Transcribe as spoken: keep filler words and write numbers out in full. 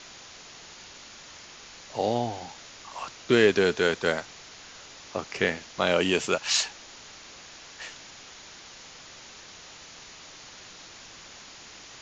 哦，对对对对，OK，蛮有意思的。